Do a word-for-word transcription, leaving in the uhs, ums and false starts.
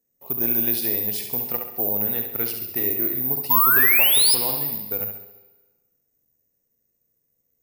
delle lesene si contrappone nel presbiterio il motivo delle quattro colonne libere.